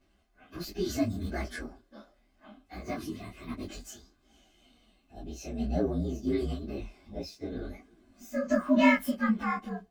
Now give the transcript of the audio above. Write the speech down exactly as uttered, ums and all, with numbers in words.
Pospíš za nimi, Barču. A zavři vrátka na pečecí. Aby se mi neunízdili někde ve stodole. Jsou to chudáci, pan táto.